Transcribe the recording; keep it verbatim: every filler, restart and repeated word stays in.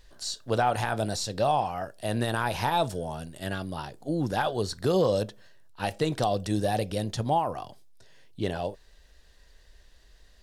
without having a cigar, and then I have one, and I'm like, ooh, that was good. I think I'll do that again tomorrow. You know,